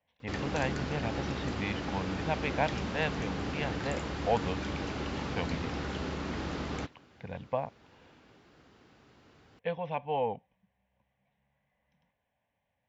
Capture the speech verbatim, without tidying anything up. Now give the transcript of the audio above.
Γενικότερα είναι μια κατάσταση δύσκολη. Θα πει κάποιος, ναι, θεομηνία, ναι, όντως, θεομηνία και τα λοιπά. Εγώ θα πω